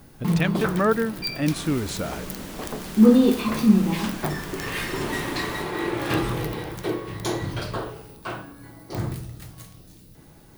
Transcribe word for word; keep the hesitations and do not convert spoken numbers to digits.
Attempted murder and suicide. 문이 닫힙니다.